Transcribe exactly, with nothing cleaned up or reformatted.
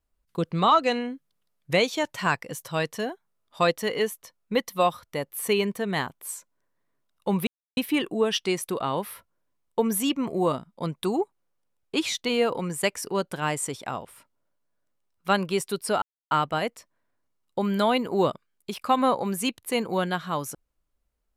Guten Morgen! Welcher Tag ist heute? Heute ist Mittwoch, der zehnte März. Um wie viel Uhr stehst du auf? Um sieben Uhr. Und du? Ich stehe um sechs Uhr dreißig auf. Wann gehst du zur Arbeit? Um neun Uhr. Ich komme um siebzehn Uhr nach Hause.